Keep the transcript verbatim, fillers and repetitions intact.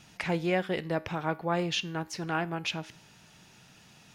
Karriere in der paraguayischen Nationalmannschaft